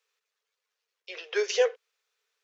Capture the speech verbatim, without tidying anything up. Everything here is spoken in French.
Il devient